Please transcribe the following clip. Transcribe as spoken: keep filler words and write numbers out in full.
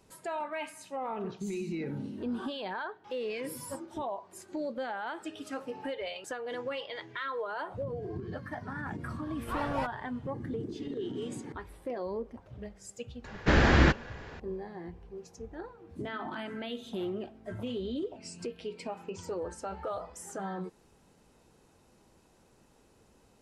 Star restaurant. It's medium. In here is the pot for the sticky toffee pudding. So I'm going to wait an hour. Whoa, look at that. Cauliflower and broccoli cheese. I filled the sticky toffee pudding in there. Can you see that? Now I'm making the sticky toffee sauce. So I've got some